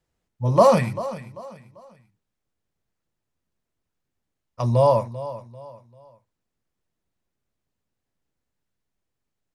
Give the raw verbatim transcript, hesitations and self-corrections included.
والله. الله.